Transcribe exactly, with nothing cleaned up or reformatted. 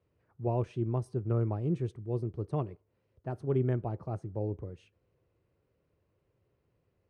while she must have known my interest wasn't platonic. That's what he meant by classic bowl approach.